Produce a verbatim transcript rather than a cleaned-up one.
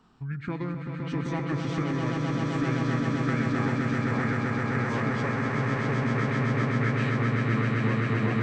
each other, so it's not necessarily like phase in and phase out. It's like